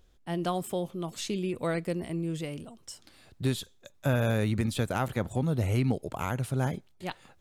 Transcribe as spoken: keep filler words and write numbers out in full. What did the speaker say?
En dan volgen nog Chili, Oregon en Nieuw-Zeeland. Dus uh, je bent in Zuid-Afrika begonnen, de Hemel op Aarde Vallei. Ja.